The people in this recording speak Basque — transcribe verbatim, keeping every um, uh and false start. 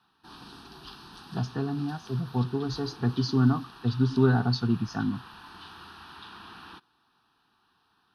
Gaztelaniaz edo portugesez dakizuenok ez duzue arazorik izango.